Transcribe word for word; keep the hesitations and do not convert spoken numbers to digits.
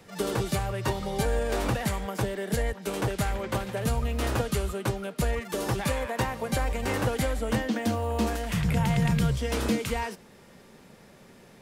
Tú sabes cómo es, déjame hacer el reto. Te bajo el pantalón en esto, yo soy un experto. Te darás cuenta que en esto yo soy el mejor. Cae la noche y ella